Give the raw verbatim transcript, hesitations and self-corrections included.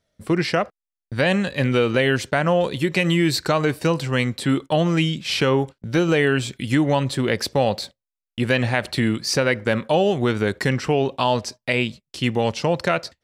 Photoshop. Then in the layers panel, you can use color filtering to only show the layers you want to export. You then have to select them all with the control alt A keyboard shortcut